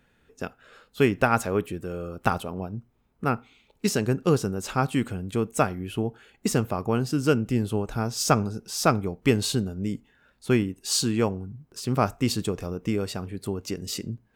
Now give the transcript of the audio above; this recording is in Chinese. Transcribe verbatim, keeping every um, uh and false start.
这样，所以大家才会觉得大转弯。那一审跟二审的差距可能就在于说，一审法官是认定说他尚尚有辨识能力，所以适用刑法第十九条的第二项去做减刑。